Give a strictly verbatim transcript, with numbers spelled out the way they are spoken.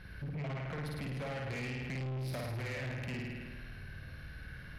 McDonald's, Pizza, Dairy Queen, Subway and Kip.